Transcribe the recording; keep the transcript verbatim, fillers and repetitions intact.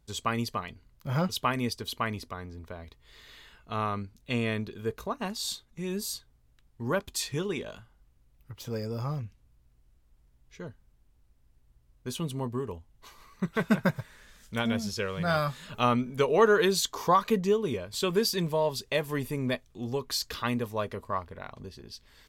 It's a spiny spine. Uh-huh. The spiniest of spiny spines, in fact. Um, and the class is Reptilia. Reptilia the Hun. Sure. This one's more brutal. Not necessarily. No. no. Um, the order is Crocodilia. So this involves everything that looks kind of like a crocodile. This is